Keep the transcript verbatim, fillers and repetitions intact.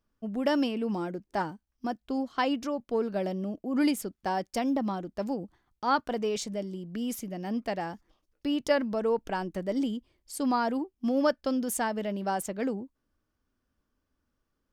ಬುಡಮೇಲು ಮಾಡುತ್ತಾ ಮತ್ತು ಹೈಡ್ರೋಪೋಲ್ಗಳನ್ನು ಉರುಳಿಸುತ್ತಾ ಚಂಡಮಾರುತವು ಆ ಪ್ರದೇಶದಲ್ಲಿ ಬೀಸಿದ ನಂತರ ಪೀಟರ್‌ಬರೋ ಪ್ರಾಂತದಲ್ಲಿ ಸುಮಾರು ಮೂವತ್ತೊಂದು ಸಾವಿರ ನಿವಾಸಗಳು